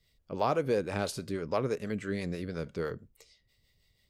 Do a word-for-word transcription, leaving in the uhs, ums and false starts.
a lot of it has to do, a lot of the imagery and the, even the, the